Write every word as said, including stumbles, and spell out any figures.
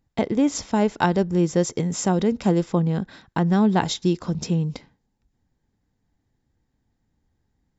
At least five other blazes in Southern California are now largely contained.